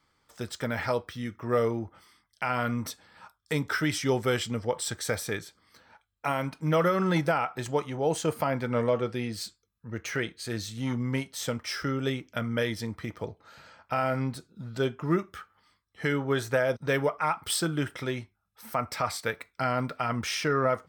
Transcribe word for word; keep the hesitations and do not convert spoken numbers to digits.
that's going to help you grow and increase your version of what success is. And not only that is what you also find in a lot of these retreats is you meet some truly amazing people. And the group who was there, they were absolutely fantastic. And I'm sure I've